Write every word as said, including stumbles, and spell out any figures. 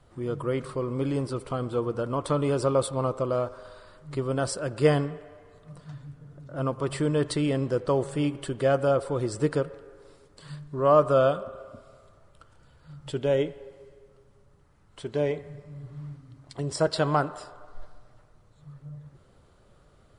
We are grateful millions of times over that. Not only has Allah subhanahu wa ta'ala given us again an opportunity and the tawfiq to gather for His dhikr, rather today, today, in such a month,